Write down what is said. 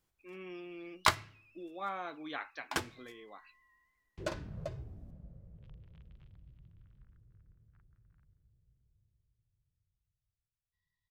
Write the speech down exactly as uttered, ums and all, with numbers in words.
อืมกูว่ากูอยากจัดริมทะเลว่ะ